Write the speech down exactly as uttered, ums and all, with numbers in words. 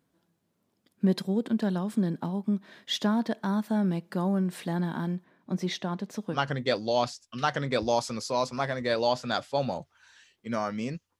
Mit rot unterlaufenden Augen starrte Arthur McGowan Flanner an und sie starrte zurück. I'm not going to get lost. I'm not going to get lost in the sauce. I'm not going to get lost in that FOMO. You know what I mean?